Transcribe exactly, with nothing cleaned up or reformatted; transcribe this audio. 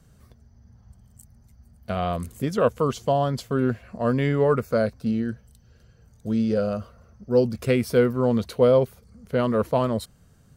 Um, these are our first fawns for our new artifact year. We uh, rolled the case over on the twelfth, found our final